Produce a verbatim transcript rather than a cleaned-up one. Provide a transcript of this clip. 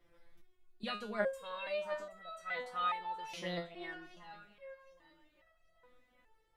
You have to wear ties, I have to learn how to tie a tie and all this shit, and, um,